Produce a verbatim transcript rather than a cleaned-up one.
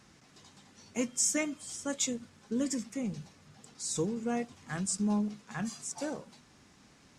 It seemed such a little thing, so red and small and still.